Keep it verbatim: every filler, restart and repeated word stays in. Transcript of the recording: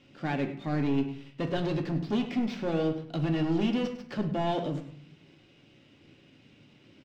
Democratic Party that's under the complete control of an elitist cabal of